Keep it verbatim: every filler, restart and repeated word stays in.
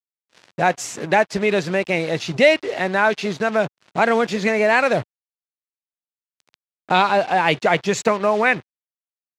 That's that to me doesn't make any. She did, and now she's never. I don't know when she's going to get out of there. Uh, I, I I just don't know when.